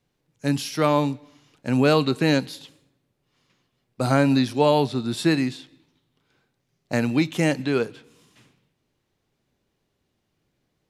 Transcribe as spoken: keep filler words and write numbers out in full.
and strong and well defensed behind these walls of the cities, and we can't do it.